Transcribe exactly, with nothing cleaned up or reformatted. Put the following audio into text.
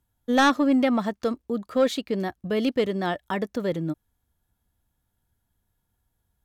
അല്ലാഹുവിന്റെ മഹത്വം ഉദ്ഘോഷിക്കുന്ന ബലിപെരുന്നാൾ അടുത്തുവരുന്നു.